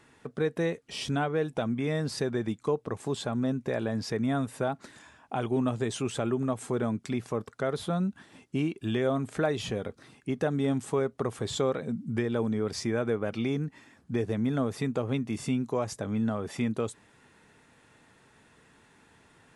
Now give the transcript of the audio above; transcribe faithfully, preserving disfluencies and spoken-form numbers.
El intérprete Schnabel también se dedicó profusamente a la enseñanza. Algunos de sus alumnos fueron Clifford Carson y Leon Fleischer, y también fue profesor de la Universidad de Berlín desde mil novecientos veinticinco hasta mil novecientos